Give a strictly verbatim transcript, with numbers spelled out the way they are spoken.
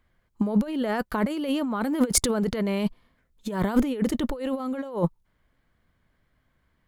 மொபைல கடையிலேயே மறந்து வச்சுட்டு வந்துட்டனே, யாராவது எடுத்துட்டு போயிருவாங்களோ?